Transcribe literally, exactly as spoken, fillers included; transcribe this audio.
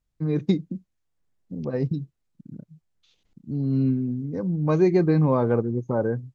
मेरी भाई। हम्म, ये मजे के दिन हुआ करते थे सारे।